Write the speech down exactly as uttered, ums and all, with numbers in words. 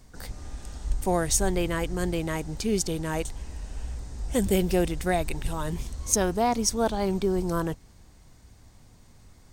for Sunday night, Monday night, and Tuesday night, and then go to Dragon Con. So that is what I am doing on a